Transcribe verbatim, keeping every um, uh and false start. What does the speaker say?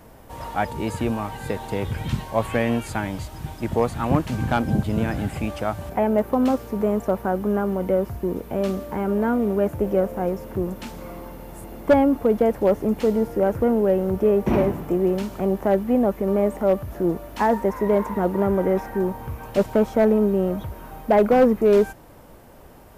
at Esiema Setec, offering science, because I want to become engineer in future. I am a former student of Aguna Model School and I am now in Wesley Girls High School. STEM project was introduced to us when we were in D H S doing, and it has been of immense help to us, the students in Aguna Model School, especially me. By God's grace,